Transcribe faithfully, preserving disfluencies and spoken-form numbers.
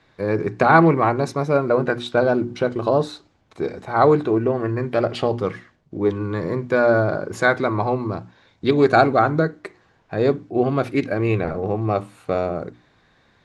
آه، التعامل مع الناس مثلا لو انت هتشتغل بشكل خاص، ت- تحاول تقول لهم ان انت لا شاطر، وان انت ساعة لما هم يجوا يتعالجوا عندك هيبقوا هم في ايد امينة، وهم في